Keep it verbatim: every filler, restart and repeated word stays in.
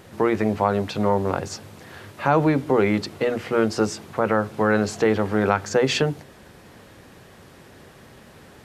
breathing volume to normalize. How we breathe influences whether we're in a state of relaxation